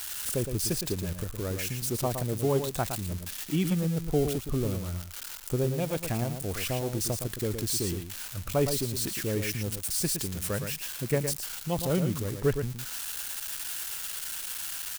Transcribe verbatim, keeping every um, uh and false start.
They persist in their preparations that I can avoid attacking them, even in the port of Palermo, for they never can or shall be suffered to go to sea, and placed in a situation of assisting the French against not only Great Britain,